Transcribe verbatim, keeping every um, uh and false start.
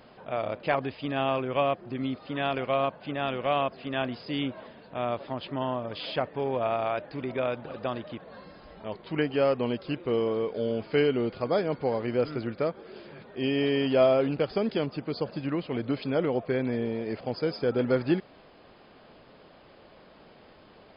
Euh, quart de finale Europe, demi-finale Europe, finale Europe, finale ici. Euh, franchement, chapeau à tous les gars dans l'équipe. Alors tous les gars dans l'équipe euh, ont fait le travail hein, pour arriver à ce mmh. résultat. Et il y a une personne qui est un petit peu sortie du lot sur les deux finales, européennes et, et françaises, c'est Adel Bavdil.